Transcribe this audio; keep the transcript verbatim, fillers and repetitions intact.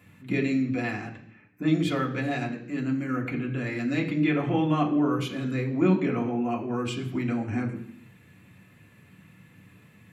getting bad. Things are bad in America today, and they can get a whole lot worse, and they will get a whole lot worse if we don't have